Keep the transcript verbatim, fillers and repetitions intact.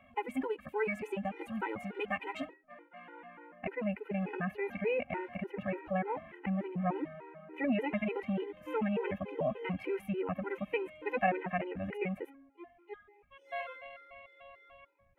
Every single week for four years you're seeing them, and it's really vital to make that connection. I'm currently completing a master's degree at the Conservatory of Palermo. I'm living in Rome. Through music, I've been able to meet so many wonderful people and to see lots of wonderful things. I thought that I wouldn't have had any of those experiences.